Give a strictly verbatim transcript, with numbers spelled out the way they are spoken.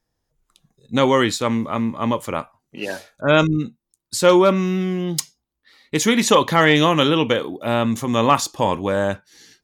No worries. I'm I'm I'm up for that. Yeah. Um. So um, it's really sort of carrying on a little bit um from the last pod where